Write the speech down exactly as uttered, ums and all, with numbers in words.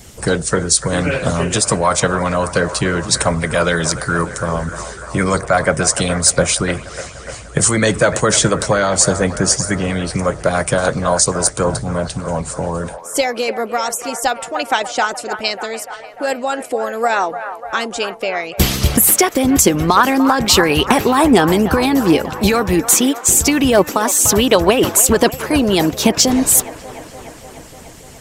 good for this win. Um, just to watch everyone out there too, just coming together as a group. Um, you look back at this game, especially if we make that push to the playoffs, I think this is the game you can look back at, and also this builds momentum going forward. Sergei Bobrovsky stopped twenty-five shots for the Panthers, who had won four in a row. I'm Jane Ferry. Step into modern luxury at Langham in Grandview. Your boutique Studio Plus suite awaits with a premium kitchen,